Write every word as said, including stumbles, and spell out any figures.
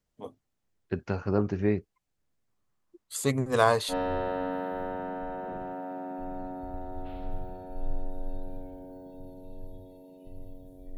انت خدمت فين؟ في سجن العاشر.